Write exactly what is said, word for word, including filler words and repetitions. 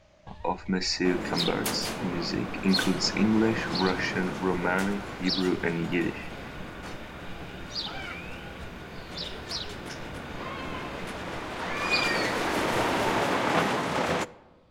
of Monsieur Cambert's music includes English, Russian, Romani, Hebrew, and Yiddish.